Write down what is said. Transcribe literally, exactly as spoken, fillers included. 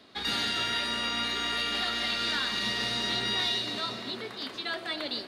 審査員の水木一郎さんより